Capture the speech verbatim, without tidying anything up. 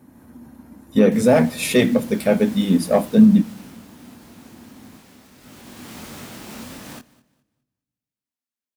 The exact shape of the cavity is often de-